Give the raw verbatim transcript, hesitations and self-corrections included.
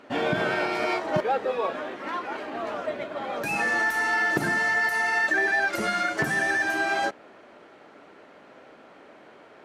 Готово.